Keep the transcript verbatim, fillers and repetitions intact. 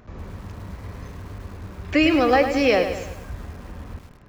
Ты молодец!